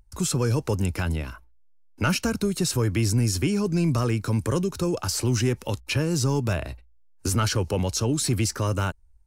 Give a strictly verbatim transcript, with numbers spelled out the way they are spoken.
svojho podnikania. Naštartujte svoj biznis s výhodným balíkom produktov a služieb od ČSOB. S našou pomocou si vyskladá